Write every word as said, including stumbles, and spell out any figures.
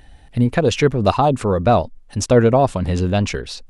and he cut a strip of the hide for a belt and started off on his adventures.